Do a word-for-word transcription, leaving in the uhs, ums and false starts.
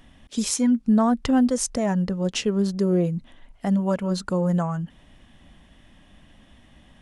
He seemed not to understand what she was doing and what was going on.